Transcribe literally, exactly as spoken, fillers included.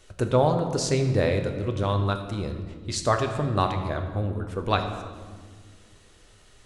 At the dawn of the same day that Little John left the inn, he started from Nottingham homeward for Blyth.